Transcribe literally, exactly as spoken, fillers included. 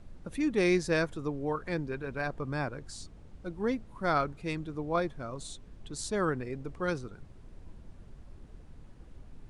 A few days after the war ended at Appomattox, a great crowd came to the White House to serenade the president.